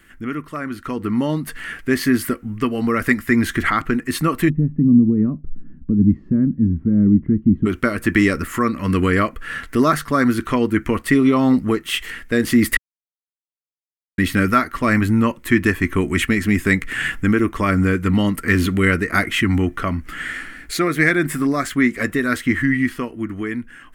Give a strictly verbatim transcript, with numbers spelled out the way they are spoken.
The middle climb is called the Mont. This is the, the one where I think things could happen. It's not too testing on the way up, but the descent is very tricky, so it's better to be at the front on the way up. The last climb is called the Portillon, which then sees now that climb is not too difficult, which makes me think the middle climb, the, the Mont, is where the action will come. So as we head into the last week, I did ask you who you thought would win.